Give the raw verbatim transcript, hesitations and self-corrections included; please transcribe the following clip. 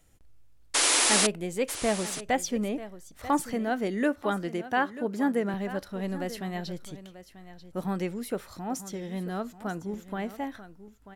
Avec des experts aussi passionnés, France Rénov est le point de départ pour bien démarrer votre rénovation énergétique. Rendez-vous sur france tiret rénov point gouv point f r.